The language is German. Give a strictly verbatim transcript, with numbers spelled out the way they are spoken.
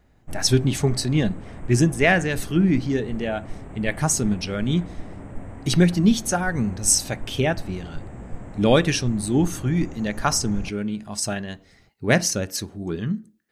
Das wird nicht funktionieren. Wir sind sehr, sehr früh hier in der, in der Customer Journey. Ich möchte nicht sagen, dass es verkehrt wäre, Leute schon so früh in der Customer Journey auf seine Website zu holen.